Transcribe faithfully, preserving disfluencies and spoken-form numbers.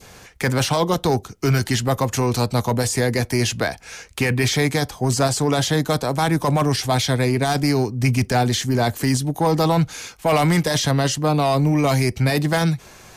Kedves hallgatók, önök is bekapcsolódhatnak a beszélgetésbe. Kérdéseiket, hozzászólásaikat várjuk a Marosvásárhelyi Rádió Digitális Világ Facebook oldalon, valamint es em es-ben a nulla hét negyven